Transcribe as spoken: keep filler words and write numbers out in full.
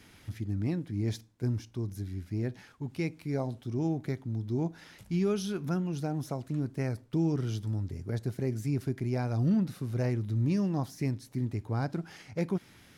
confinamento e este que estamos todos a viver, o que é que alterou, o que é que mudou, e hoje vamos dar um saltinho até a Torres do Mondego. Esta freguesia foi criada a primeiro de fevereiro de mil novecentos e trinta e quatro, é